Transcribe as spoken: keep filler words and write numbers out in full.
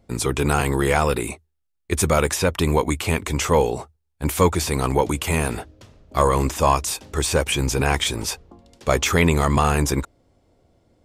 or denying reality. It's about accepting what we can't control and focusing on what we can, our own thoughts, perceptions, and actions. By training our minds and